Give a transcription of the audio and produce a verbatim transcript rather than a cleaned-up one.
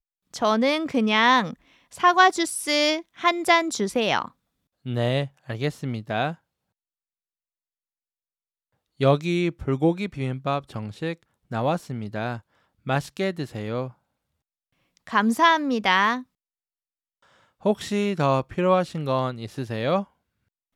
저는 그냥 사과 주스 한 잔 주세요. 네, 알겠습니다. 여기 불고기 비빔밥 정식 나왔습니다. 맛있게 드세요. 감사합니다. 혹시 더 필요하신 건 있으세요?